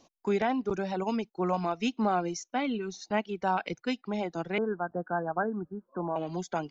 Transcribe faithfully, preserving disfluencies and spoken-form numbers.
Kui rändur ühel hommikul oma Wigwamist väljus, nägi ta, et kõik mehed on relvadega ja valmis istuma oma mustangis.